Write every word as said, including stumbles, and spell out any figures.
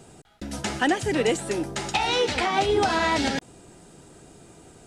話せるレッスン英会話の